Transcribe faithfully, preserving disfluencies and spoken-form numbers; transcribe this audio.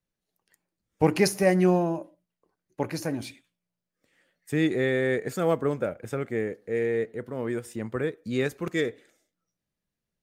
¿Por qué este año, por qué este año sí? Sí, eh, es una buena pregunta. Es algo que eh, he promovido siempre y es porque